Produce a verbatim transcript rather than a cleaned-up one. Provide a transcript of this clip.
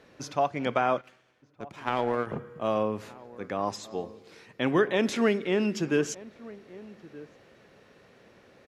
is talking about the power of the gospel. And we're entering into this